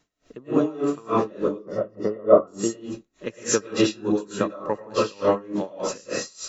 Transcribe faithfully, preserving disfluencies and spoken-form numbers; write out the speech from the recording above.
Everyone found that the excavation workshop proper storing process.